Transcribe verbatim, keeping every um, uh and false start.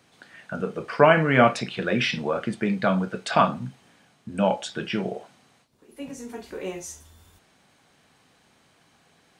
and that the primary articulation work is being done with the tongue, not the jaw. Put your fingers in front of your ears.